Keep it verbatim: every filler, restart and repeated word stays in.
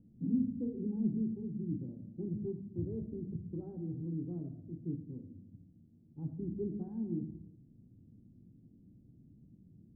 justa e mais inclusiva, onde todos pudessem prosperar e realizar os seus sonhos. Há cinquenta anos,